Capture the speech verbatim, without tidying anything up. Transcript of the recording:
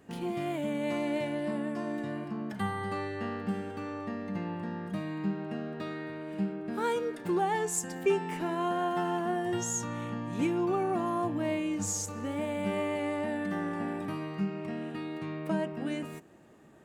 care. I'm blessed because you were always there.